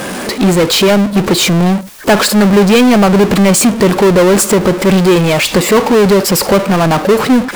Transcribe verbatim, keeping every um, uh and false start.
и зачем, и почему. Так что наблюдения могли приносить только удовольствие подтверждения, что Фёкла идет со скотного на кухню,